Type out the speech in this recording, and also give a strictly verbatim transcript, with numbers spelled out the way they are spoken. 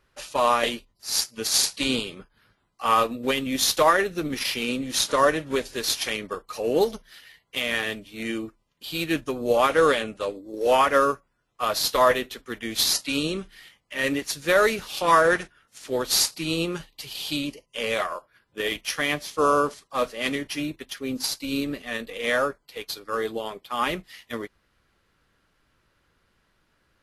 the steam. Um, when you started the machine, you started with this chamber cold, and you heated the water, and the water uh, started to produce steam. And it's very hard for steam to heat air. The transfer of energy between steam and air takes a very long time and